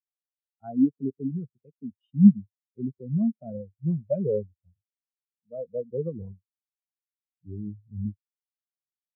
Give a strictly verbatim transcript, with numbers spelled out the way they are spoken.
Aí eu falei pra ele, meu, você quer que eu tire? Ele falou, não, cara, não, vai logo, cara. Vai, vai, volta logo. Eu, eu me